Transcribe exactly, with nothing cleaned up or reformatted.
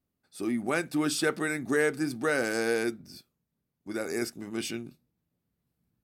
So he went to a shepherd and grabbed his bread without asking permission.